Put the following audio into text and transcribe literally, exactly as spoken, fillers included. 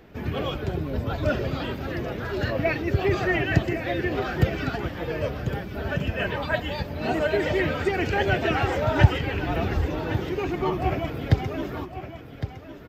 Не спеши, не спеши. Уходи, уходи. Серый, дай назад. Сюда же был.